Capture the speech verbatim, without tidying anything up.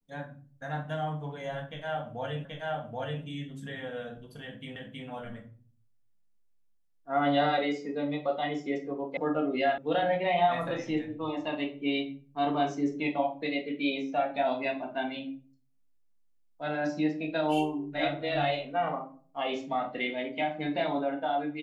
यार धनाधन आउट हो गए यार, क्या बॉलिंग, क्या बॉलिंग की दूसरे दूसरे तीन तीन ओवर में। हाँ यार, इस सीजन में पता नहीं सीएसके को क्या टोटल हुआ यार, बुरा लग रहा है यार, ऐसा मतलब ही सीएसके को ऐसा देख के। हर बार सीएसके टॉप पे रहती थी, इस साल क्या हो गया पता नहीं। पर सीएसके का वो नया प्लेयर आए है ना, आयुष्मान रे भाई, क्या खेलता है वो लड़का अभी भी।